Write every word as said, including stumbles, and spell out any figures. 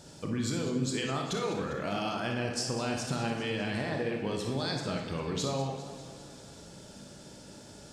resumes in October, uh, and that's the last time I had it was last October. So